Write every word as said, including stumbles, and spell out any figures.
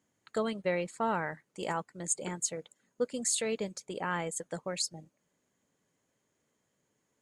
"Going very far," the alchemist answered, looking straight into the eyes of the horseman.